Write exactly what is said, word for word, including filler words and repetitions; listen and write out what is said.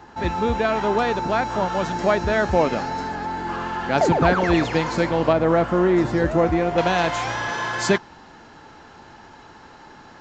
It moved out of the way. The platform wasn't quite there for them. Got some penalties being signaled by the referees here toward the end of the match. Six